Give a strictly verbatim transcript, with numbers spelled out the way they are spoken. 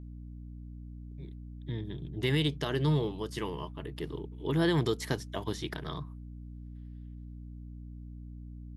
うん、デメリットあるのももちろんわかるけど、俺はでもどっちかって言ったら欲しいかな。